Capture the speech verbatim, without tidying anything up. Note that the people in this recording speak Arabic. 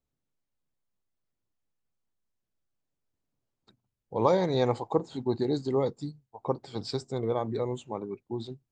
والله يعني انا فكرت في جوتيريز دلوقتي، فكرت في السيستم اللي بيلعب بيه الونسو مع ليفركوزن.